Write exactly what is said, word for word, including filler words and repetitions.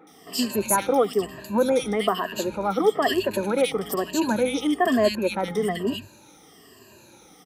шістдесят років. Вони найбагатша вікова група і категорія користувачів мережі інтернет, яка динамічна